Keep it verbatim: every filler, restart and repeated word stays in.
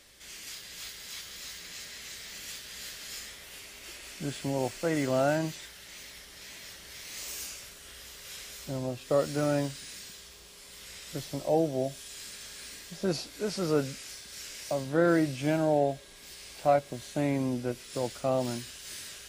Do some little fadey lines. And I'm going to start doing just an oval. This is this is a a very general type of scene that's real common.